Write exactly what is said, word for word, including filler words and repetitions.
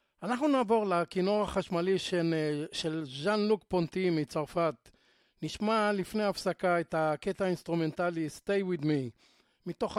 אנחנו נעבור לכינור החשמלי של, של ז'אן לוק פונטי מצרפת. נשמע לפני הפסקה את הקטע האינסטרומנטלי Stay With Me, מתוך